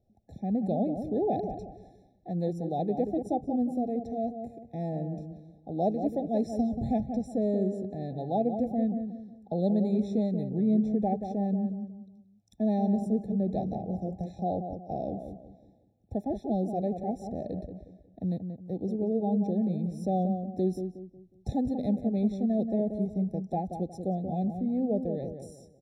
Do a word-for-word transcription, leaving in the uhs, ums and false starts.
kind of going through it. And there's a lot of different supplements that I took, and a lot of different lifestyle practices, and a lot of different elimination and reintroduction. And I honestly couldn't have done that without the help of professionals that I trusted. And it, it was a really long journey. So there's tons of information out there if you think that that's what's going on for you, whether it's